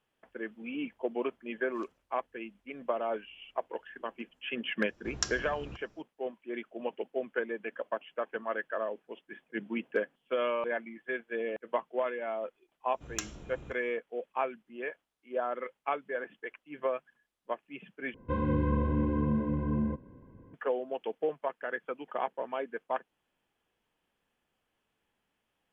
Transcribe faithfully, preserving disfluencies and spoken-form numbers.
trebui coborât nivelul apei din baraj aproximativ cinci metri. Deja au început pompierii cu motopompele de capacitate mare care au fost distribuite să realizeze evacuarea apei către o albie, iar albia respectivă va fi sprijinită încă o motopompă care să ducă apa mai departe